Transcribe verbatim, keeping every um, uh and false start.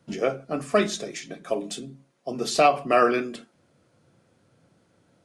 and freight station at Colleton on the South Maryland